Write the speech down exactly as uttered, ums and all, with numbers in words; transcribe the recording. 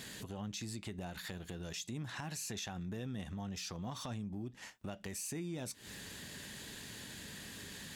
آن چیزی که در خرقه داشتیم هر سه شنبه مهمان شما خواهیم بود و قصه ای از